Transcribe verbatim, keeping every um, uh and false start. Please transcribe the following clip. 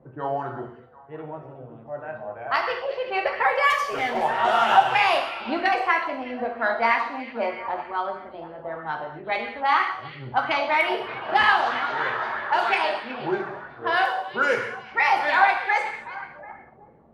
What y'all want to do? Either one's the Kardashians. I think we should do the Kardashians. Okay, you guys have to name the Kardashian kids as well as the name of their mother. You ready for that? Okay, ready? Go! Okay. Huh? Chris. Chris. All right, Chris.